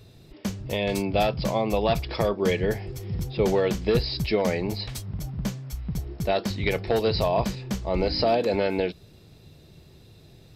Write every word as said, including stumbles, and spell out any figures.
and that's on the left carburetor. So where this joins, that's, you're going to pull this off on this side, and then there's